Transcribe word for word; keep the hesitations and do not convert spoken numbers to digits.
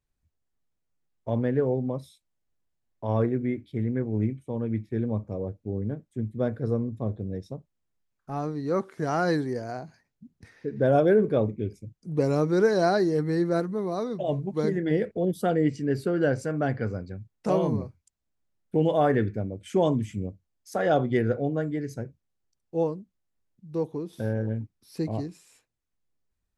Amele olmaz. A'yı bir kelime bulayım. Sonra bitirelim hatta bak bu oyunu. Çünkü ben kazandım farkındaysam. Abi yok ya, hayır ya. Beraber mi kaldık yoksa? Berabere ya, yemeği vermem abi. Tamam, bu Ben kelimeyi on saniye içinde söylersen ben kazanacağım. Tamam mı? tamam. Konu A ile biten bak. Şu an düşünüyorum. Say abi geriden. Ondan geri say. on, dokuz, Ee, a- sekiz,